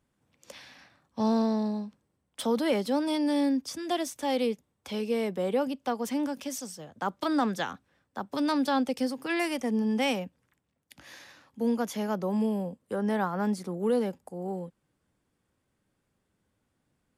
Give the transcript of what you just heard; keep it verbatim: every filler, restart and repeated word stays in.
어 저도 예전에는 츤데레 스타일이 되게 매력 있다고 생각했었어요. 나쁜 남자, 나쁜 남자한테 계속 끌리게 됐는데 뭔가 제가 너무 연애를 안 한 지도 오래됐고